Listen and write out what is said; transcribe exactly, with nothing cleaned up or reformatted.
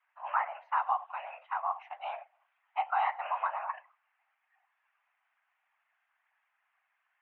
اومدیم ثواب کنیم، کباب شدیم. حکایت مامان من.